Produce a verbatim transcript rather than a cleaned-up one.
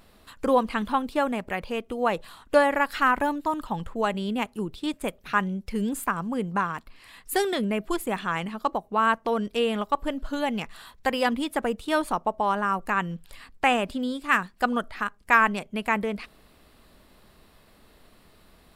รวมทั้งท่องเที่ยวในประเทศด้วยโดยราคาเริ่มต้นของทัวร์นี้เนี่ยอยู่ที่ เจ็ดพัน ถึง สามหมื่น บาทซึ่งหนึ่งในผู้เสียหายนะคะก็บอกว่าตนเองแล้วก็เพื่อนๆเนี่ยเตรียมที่จะไปเที่ยวสปป.ลาวกันแต่ทีนี้ค่ะกำหนดการเนี่ยในการเดินทาง